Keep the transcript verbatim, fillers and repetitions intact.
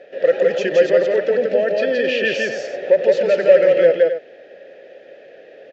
para Curitiba, mas o aeroporto é um porte X, com a possibilidade de ampliar.